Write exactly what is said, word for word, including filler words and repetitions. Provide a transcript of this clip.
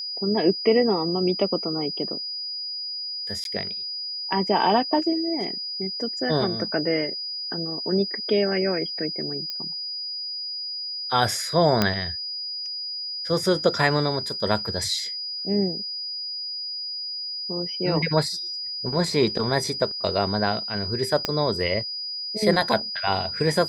こんな売ってるのあんま見たことないけど。確かに。あ、じゃああらかじめネット通販とかで、あの、お肉系は用意しといてもいいかも。あ、そうね。そうすると買い物もちょっと楽だし。うん。そうしんで、よもし、もし友達とかがまだ、あの、ふるさと納税う。うん。してなかったら、ふるさ